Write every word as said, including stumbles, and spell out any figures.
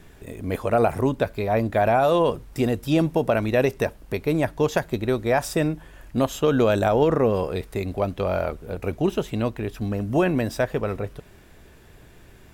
mejorar las rutas que ha encarado, tiene tiempo para mirar estas pequeñas cosas que creo que hacen no solo al ahorro este, en cuanto a recursos, sino que es un buen mensaje para el resto.